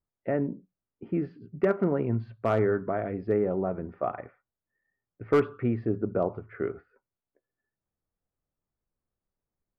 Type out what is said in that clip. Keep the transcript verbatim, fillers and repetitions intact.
And he's definitely inspired by Isaiah eleven five. The first piece is the belt of truth.